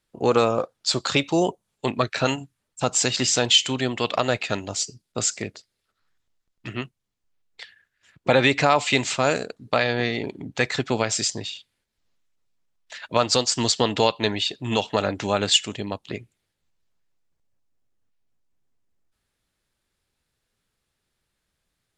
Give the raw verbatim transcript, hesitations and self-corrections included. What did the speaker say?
oder zur Kripo und man kann tatsächlich sein Studium dort anerkennen lassen. Das geht. Mhm. Bei der W K auf jeden Fall, bei der Kripo weiß ich es nicht. Aber ansonsten muss man dort nämlich nochmal ein duales Studium ablegen.